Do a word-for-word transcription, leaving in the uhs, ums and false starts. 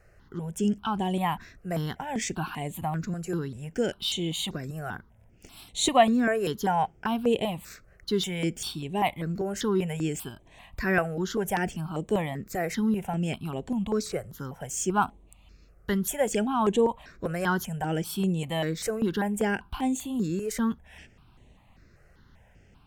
如今澳大利亚每二十个孩子当中就有一个是试管婴儿。试管婴儿也叫 I V F， 就是体外人工受孕的意思。它让无数家庭和个人在生育方面有了更多选择和希望。本期的闲话澳洲，我们邀请到了悉尼的生育专家潘欣怡医生。